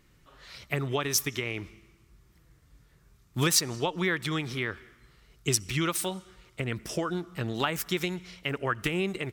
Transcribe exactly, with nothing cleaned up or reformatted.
And what is the game? Listen, what we are doing here is beautiful and important and life-giving and ordained and